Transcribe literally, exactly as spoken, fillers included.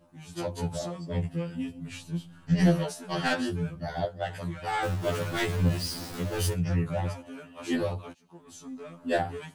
yüzde doksan nokta yetmiştir. Üniversitede her yılın ne kadar başarılı aşılaması konusunda